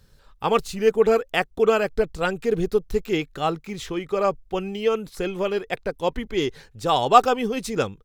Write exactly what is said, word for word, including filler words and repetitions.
আমার চিলেকোঠার এক কোণার একটা ট্রাঙ্কের ভেতর থেকে কাল্কির সই করা পন্নিয়িন সেলভানের একটা কপি পেয়ে যা অবাক আমি হয়েছিলাম!